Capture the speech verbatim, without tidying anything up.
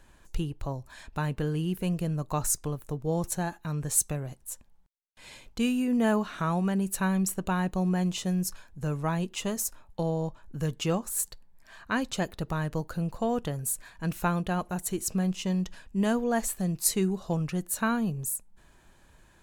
people by believing in the gospel of the water and the Spirit. Do you know how many times the Bible mentions the righteous or the just? I checked a Bible concordance and found out that it's mentioned no less than two hundred times.